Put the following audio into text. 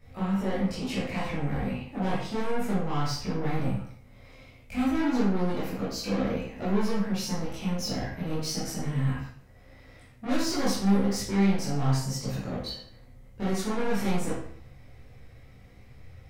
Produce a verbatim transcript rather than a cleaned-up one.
author and teacher Catherine Murray about healing from loss through writing. Catherine has a really difficult story of losing her son to cancer at age six and a half. Most of us won't experience a loss this difficult, but it's one of the things that